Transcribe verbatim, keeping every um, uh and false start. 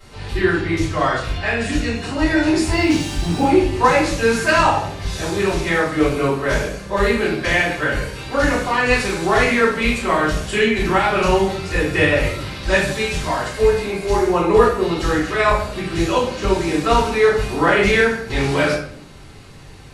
here at Beach Cars. And as you can clearly see, we priced this out. And we don't care if you have no credit or even bad credit. We're going to finance it right here at Beach Cars so you can drive it home today. That's Beach Cars, fourteen forty-one North Military Trail between Okeechobee and Belvedere, right here in West